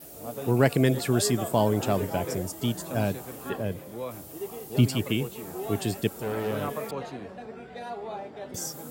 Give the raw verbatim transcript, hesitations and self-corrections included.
were recommended to receive the following childhood vaccines: D, uh, uh, D T P, which is diphtheria,